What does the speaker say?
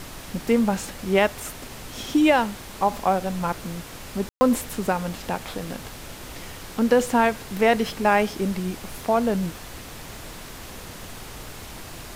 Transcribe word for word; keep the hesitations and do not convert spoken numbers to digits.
mit dem, was jetzt hier auf euren Matten mit uns zusammen stattfindet. Und deshalb werde ich gleich in die vollen